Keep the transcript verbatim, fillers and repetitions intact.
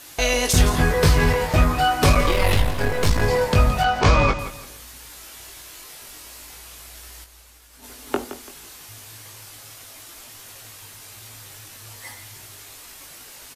It's you.